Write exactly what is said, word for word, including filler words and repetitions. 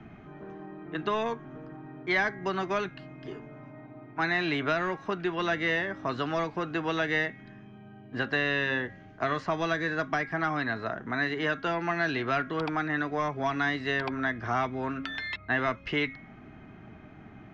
কিন্তু ইয়াক বনগল মানে লিভাৰৰ ঔষধ দিব লাগে, হজমৰ ঔষধ দিব লাগে, যাতে আৰু চাব লাগে যাতে পায়খানা হৈ নাযায়। মানে ইহঁতৰ মানে লিভাৰটো ইমান সেনেকুৱা হোৱা নাই যে মানে ঘাঁ বন নাইবা ফিট